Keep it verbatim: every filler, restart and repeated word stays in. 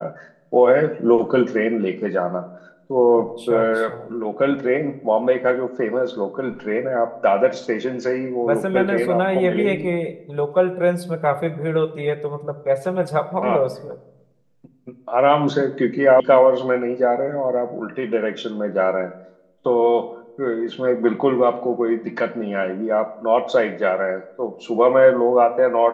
वो है local train लेके जाना। तो अच्छा अच्छा। लोकल ट्रेन, बॉम्बे का जो फेमस लोकल ट्रेन है, आप दादर स्टेशन से ही वो वैसे लोकल मैंने ट्रेन सुना है आपको ये भी है मिलेगी। कि लोकल ट्रेन्स में काफी भीड़ होती है, तो मतलब कैसे मैं जा पाऊंगा हाँ, उसमें? आराम से, क्योंकि आप आवर्स में नहीं जा रहे हैं और आप उल्टी डायरेक्शन में जा रहे हैं, तो इसमें बिल्कुल आपको कोई दिक्कत नहीं आएगी। आप नॉर्थ साइड जा रहे हैं तो सुबह में लोग आते हैं नॉर्थ